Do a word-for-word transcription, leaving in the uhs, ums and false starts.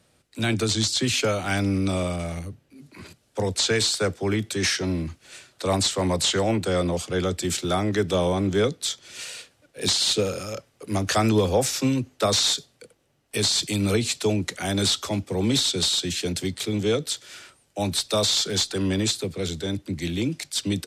Nein, das ist sicher ein äh, Prozess der politischen Transformation, der noch relativ lange dauern wird. Es, äh, man kann nur hoffen, dass es in Richtung eines Kompromisses sich entwickeln wird und dass es dem Ministerpräsidenten gelingt, mit